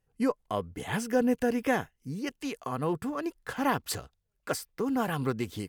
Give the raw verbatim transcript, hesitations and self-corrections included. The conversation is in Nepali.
यो अभ्यास गर्ने तरिका यति अनौठो अनि खराब छ। कस्तो नराम्रो देखिएको!